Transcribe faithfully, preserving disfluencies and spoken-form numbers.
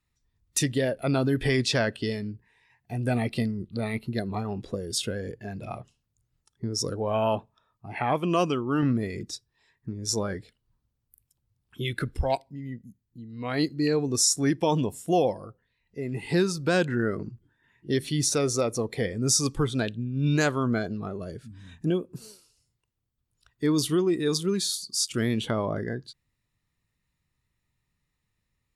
to get another paycheck in, and then I can then I can get my own place, right? And uh, he was like, well, I have another roommate, and he's like, you could pro you you might be able to sleep on the floor in his bedroom if he says that's okay. And this is a person I'd never met in my life, mm-hmm. and it, it was really it was really strange how I. I